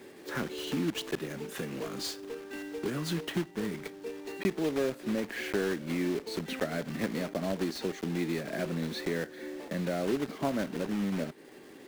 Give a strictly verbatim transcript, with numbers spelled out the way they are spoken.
how huge the damn thing was. Whales are too big. People of Earth, make sure you subscribe and hit me up on all these social media avenues here, and uh, leave a comment letting me know.